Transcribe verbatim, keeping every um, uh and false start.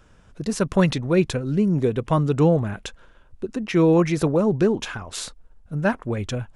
The disappointed waiter lingered upon the doormat, but the George is a well-built house, and that waiter